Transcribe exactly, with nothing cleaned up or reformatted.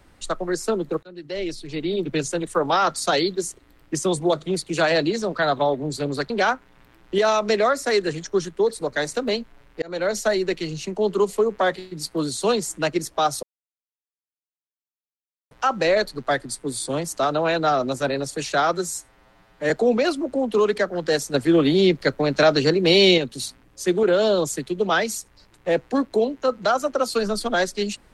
está conversando, trocando ideias, sugerindo, pensando em formatos, saídas, que são os bloquinhos que já realizam o carnaval há alguns anos aqui em Gá. E a melhor saída, a gente cogitou outros locais também, e a melhor saída que a gente encontrou foi o Parque de Exposições, naquele espaço aberto do Parque de Exposições, tá? Não é na, nas arenas fechadas, é, com o mesmo controle que acontece na Vila Olímpica, com entrada de alimentos, segurança e tudo mais, é, por conta das atrações nacionais que a gente